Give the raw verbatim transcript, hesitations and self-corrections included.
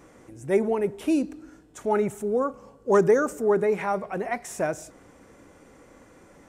They want to keep twenty-four, or therefore they have an excess